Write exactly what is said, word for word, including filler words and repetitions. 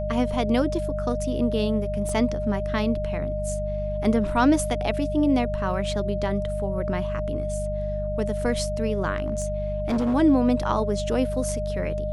I have had no difficulty in gaining the consent of my kind parents, and am promised that everything in their power shall be done to forward my happiness," were the first three lines, and in one moment all was joyful security.